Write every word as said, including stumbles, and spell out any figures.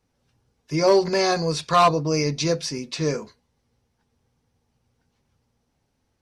The old man was probably a gypsy, too.